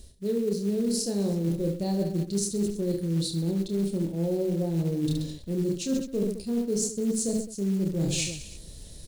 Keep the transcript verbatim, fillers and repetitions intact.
There was no sound but that of the distant breakers mounting from all around, and the chirp of countless insects in the brush.